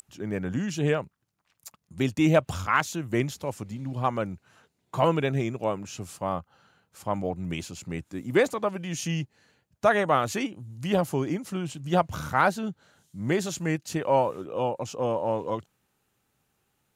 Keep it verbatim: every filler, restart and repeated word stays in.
en analyse her. Vil det her presse Venstre, fordi nu har man kommet med den her indrømmelse fra, fra Morten Messerschmidt. I Venstre, der vil de jo sige, der kan jeg bare se, vi har fået indflydelse, vi har presset Messerschmidt til at, at, at, at, at